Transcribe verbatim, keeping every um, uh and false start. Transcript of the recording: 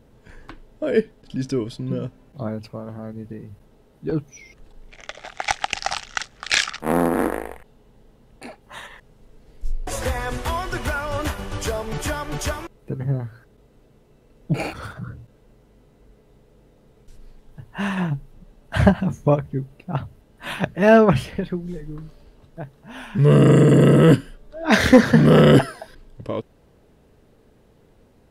Ej, lige stå sådan her. Ej, jeg tror, jeg har en idé. Hjælp! Den her. Fuck you, klar. Ja, hvor ser du ulækker ud. Møh. Møh.